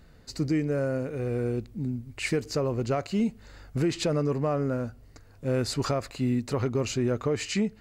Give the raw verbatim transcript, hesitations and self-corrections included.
Studyjne ćwierćcalowe jacki, wyjścia na normalne słuchawki trochę gorszej jakości.